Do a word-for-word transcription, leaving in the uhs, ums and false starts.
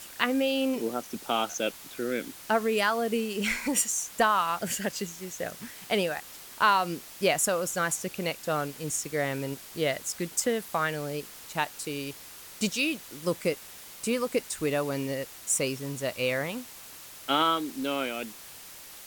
I mean... We'll have to pass that through him. A reality star such as yourself. Anyway, um, yeah, so it was nice to connect on Instagram, and yeah, it's good to finally chat to you. Did you look at, do you look at Twitter when the seasons are airing? Um, no, I